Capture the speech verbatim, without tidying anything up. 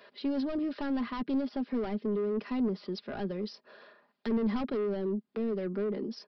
She was one who found the happiness of her life in doing kindnesses for others, and in helping them bear their burdens.